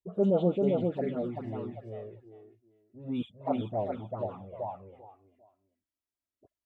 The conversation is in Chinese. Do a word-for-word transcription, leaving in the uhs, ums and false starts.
真的会真的会看到一些你看不到的画面。